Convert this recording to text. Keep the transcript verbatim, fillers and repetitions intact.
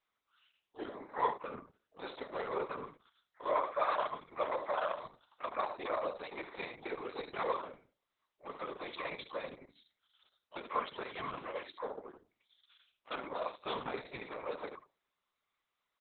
about the other thing you can't do is ignore them. Because they change things. They push the human race forward. And while still making them with a